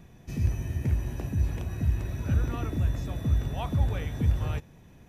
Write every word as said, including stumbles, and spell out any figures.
Better not have let someone walk away with my...